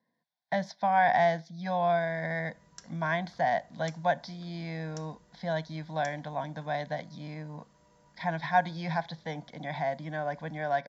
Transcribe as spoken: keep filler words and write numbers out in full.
as far as your mindset, like what do you feel like you've learned along the way that you kind of, how do you have to think in your head, you know, like when you're like,